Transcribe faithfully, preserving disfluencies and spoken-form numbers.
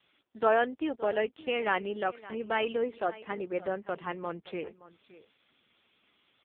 জয়ন্তী উপলক্ষে ৰাণী লক্ষ্মীবাঈলৈ শ্ৰদ্ধা নিবেদন প্ৰধানমন্ত্ৰীৰ।